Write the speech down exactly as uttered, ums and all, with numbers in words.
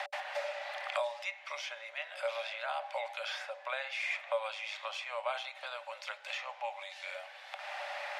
El dit procediment es regirà pel que estableix la legislació bàsica de contractació pública.